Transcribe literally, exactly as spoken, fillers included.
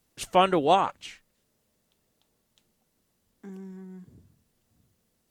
It's fun to watch. Mm.